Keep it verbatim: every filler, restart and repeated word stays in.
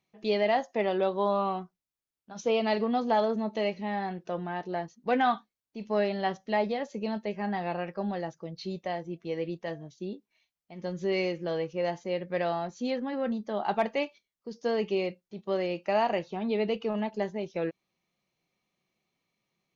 piedras, pero luego, no sé, en algunos lados no te dejan tomarlas. Bueno, tipo en las playas, sé que no te dejan agarrar como las conchitas y piedritas así. Entonces lo dejé de hacer, pero sí es muy bonito. Aparte, justo de que tipo de cada región, llevé de que una clase de geología